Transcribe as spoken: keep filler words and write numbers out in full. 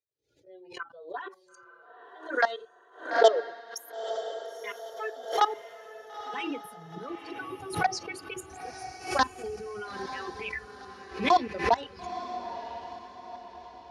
Then we have the left and the right lobes. Now, start the top. I get some milk to go with those Rice Krispies. There's crackling going on down there. And then the right